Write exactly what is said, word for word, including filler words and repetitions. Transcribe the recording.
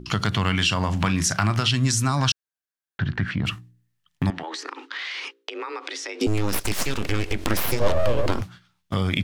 которая лежала в больнице, она даже не знала, что эфир. Но Бог знал. И мама присоединилась к эфиру и просила Бога.